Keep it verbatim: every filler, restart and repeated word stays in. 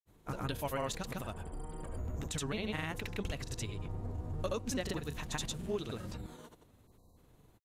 Under forest cover. The terrain adds complexity. Opens that with patches of woodland.